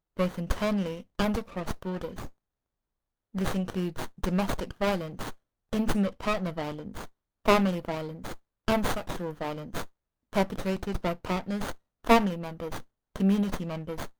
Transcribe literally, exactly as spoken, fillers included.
both internally and across borders. This includes domestic violence, intimate partner violence, family violence, and sexual violence, perpetrated by partners, family members, community members,